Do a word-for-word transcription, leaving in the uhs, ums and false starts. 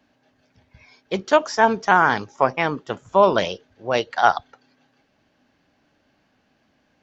It took some time for him to fully wake up.